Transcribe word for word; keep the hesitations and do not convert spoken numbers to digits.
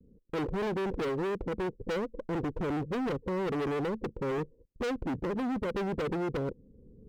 Intend into a real public sport and become the authority in your marketplace. Go to w w w dot